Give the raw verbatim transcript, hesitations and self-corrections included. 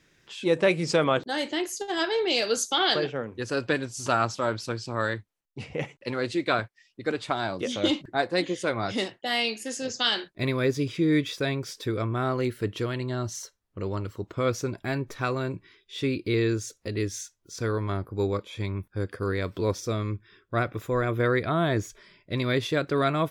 Yeah, thank you so much. No, thanks for having me. It was fun. Pleasure. Yes, it's been a disaster. I'm so sorry. Yeah. Anyways, you go. You got a child. Yeah. So. All right, thank you so much. Thanks. This was fun. Anyways, a huge thanks to Amali for joining us. What a wonderful person and talent she is. It is so remarkable watching her career blossom right before our very eyes. Anyway, she had to run off.